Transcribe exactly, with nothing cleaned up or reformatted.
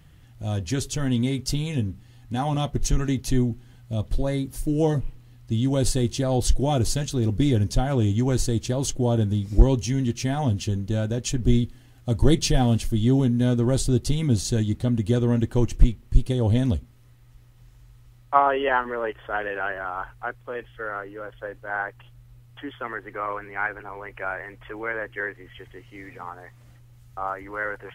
uh, just turning eighteen, and now an opportunity to uh, play for the U S H L squad. Essentially, it'll be an entirely a U S H L squad in the World Junior Challenge, and uh, that should be a great challenge for you and uh, the rest of the team as uh, you come together under Coach P K O'Hanley. Uh, yeah, I'm really excited. I uh, I played for uh, U S A back two summers ago in the Ivan Holinka, and to wear that jersey is just a huge honor. Uh, you wear it with